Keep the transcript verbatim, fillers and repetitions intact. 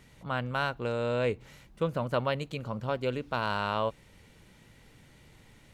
มันมากเลยช่วง สองสาม วันนี้กินของทอดเยอะหรือเปล่า